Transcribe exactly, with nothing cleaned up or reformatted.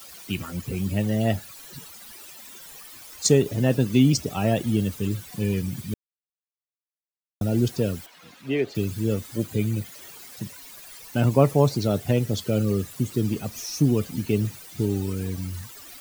Det er mange penge. Han er, selv, han er den rigeste ejer i N F L. Øh, han har lyst til at virke til at bruge pengene. Så man kan godt forestille sig, at Panthers gør noget fuldstændig absurd igen på, øh,